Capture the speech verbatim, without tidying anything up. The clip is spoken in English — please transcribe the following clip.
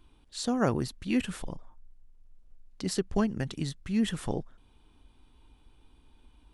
Sorrow is beautiful. Disappointment is beautiful.